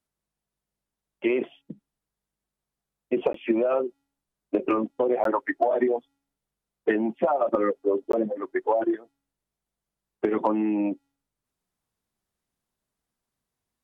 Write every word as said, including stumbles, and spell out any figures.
que es esa ciudad de productores agropecuarios, pensada para los productores agropecuarios, pero con